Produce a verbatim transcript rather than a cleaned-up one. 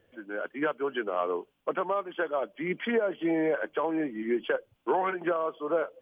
အဓိကပြောချင်တာကတော့ပထမတစ်ချက်ကဒီဖြစ်ရခြင်းအကြောင်းရင်းရည်ရွယ်ချက်ရိုဟင်ဂျာဆိုတဲ့